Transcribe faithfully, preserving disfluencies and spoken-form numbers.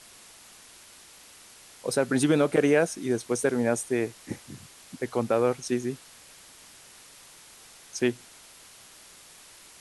O sea, al principio no querías y después terminaste de contador, sí, sí, sí.